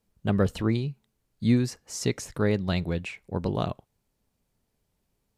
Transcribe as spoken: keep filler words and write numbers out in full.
Number three, use sixth grade language or below.